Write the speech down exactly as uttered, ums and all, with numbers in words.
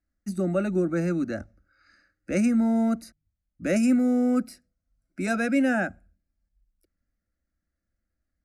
دنبال گربهه بودم. بهیموت بهیموت بیا ببینم.